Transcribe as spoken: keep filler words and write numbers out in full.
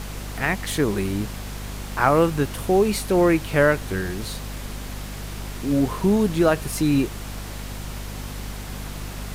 actually, out of the Toy Story characters, who would you like to see